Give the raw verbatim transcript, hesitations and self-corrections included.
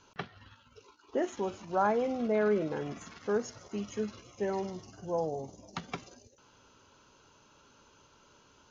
This was Ryan Merriman's first feature film role.